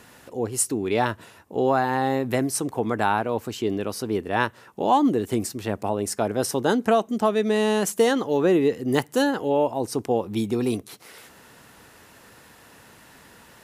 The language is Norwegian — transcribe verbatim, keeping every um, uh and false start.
og historie, og eh, hvem som kommer der og forkynner og så videre, og andre ting som skjer på Hallingskarvet. Så den praten tar vi med Sten over nettet, og altså på videolink.